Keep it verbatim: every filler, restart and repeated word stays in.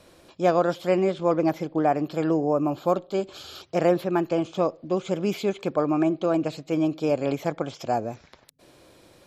E agora os trenes volven a circular entre Lugo e Monforte e Renfe mantén só dous servicios que polo momento aínda se teñen que realizar por estrada.